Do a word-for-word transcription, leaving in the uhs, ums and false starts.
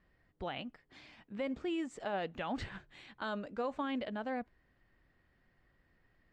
blank, then please uh, don't. Um, go find another episode